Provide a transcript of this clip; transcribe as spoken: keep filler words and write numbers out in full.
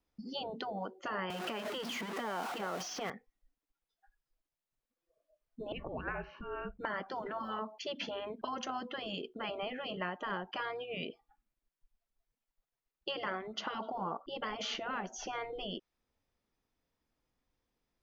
印度在该地区的表现。尼古拉斯·马杜罗批评欧洲对委内瑞拉的干预。伊朗超过一百十二千例